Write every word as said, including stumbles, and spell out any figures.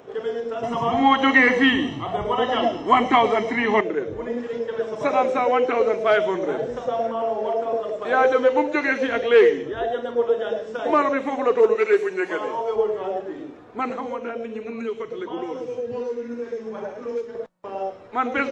Mo jógee fii one thousand three hundred Saddam Sa one thousand five hundred yaa jame bu mu jógee fii ak léegi maano bi foofu la toolu ba tey fu ñu nekk nii man xam nga daal nit ñi mën nañoo fàttaliku loolu man bés